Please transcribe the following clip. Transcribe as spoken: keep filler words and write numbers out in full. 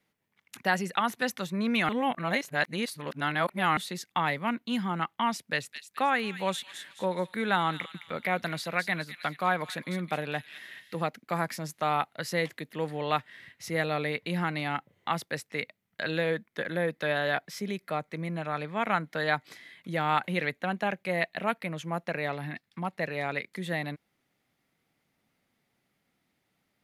Tämä siis asbestos-nimi on on siis aivan ihana asbestikaivos. Koko kylä on käytännössä rakennettu tämän kaivoksen ympärille tuhatkahdeksansataaseitsemänkymmentäluvulla. Siellä oli ihania asbestilöytöjä ja silikaattimineraalivarantoja ja hirvittävän tärkeä rakennusmateriaali materiaali kyseinen